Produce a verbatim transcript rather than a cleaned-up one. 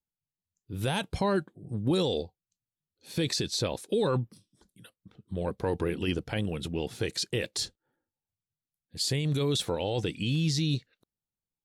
that part will fix itself, or you know, more appropriately, the Penguins will fix it. The same goes for all the easy